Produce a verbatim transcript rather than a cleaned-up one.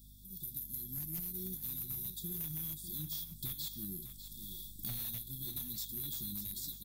My red ready and two and a half inch Dutch screw. And I'll give you a demonstration.